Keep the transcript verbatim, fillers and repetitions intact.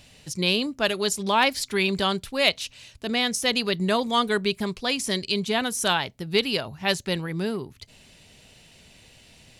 his name, but it was live streamed on Twitch. The man said he would no longer be complacent in genocide. The video has been removed.